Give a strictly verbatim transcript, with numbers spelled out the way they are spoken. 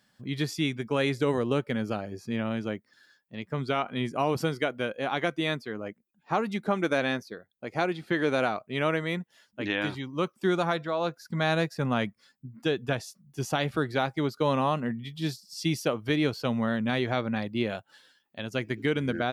You just see the glazed over look in his eyes. You know, he's like, and he comes out and he's all of a sudden he's got the, I got the answer. Like, how did you come to that answer? Like, how did you figure that out? You know what I mean? Like, yeah. Did you look through the hydraulic schematics and like de- de- decipher exactly what's going on? Or did you just see some video somewhere and now you have an idea? And it's like the good and the bad